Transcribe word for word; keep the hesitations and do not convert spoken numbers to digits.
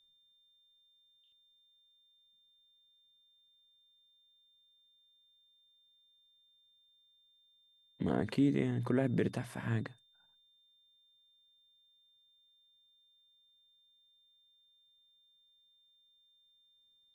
ما اكيد يعني كل واحد بيرتاح في حاجة.